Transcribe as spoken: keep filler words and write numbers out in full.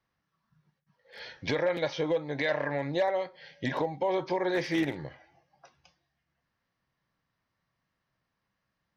Durant la Seconde Guerre mondiale, il compose pour des films.